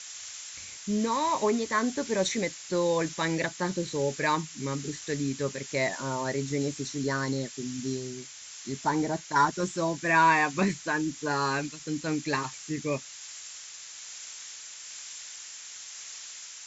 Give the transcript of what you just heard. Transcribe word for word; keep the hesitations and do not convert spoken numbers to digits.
No, ogni tanto però ci metto il pangrattato sopra, ma brustolito perché ho regioni siciliane, quindi il pangrattato sopra è abbastanza, è abbastanza un classico.